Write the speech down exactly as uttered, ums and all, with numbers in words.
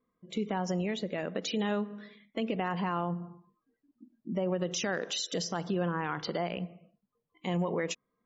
two thousand years ago. But, you know, think about how they were the church, just like you and I are today, and what we're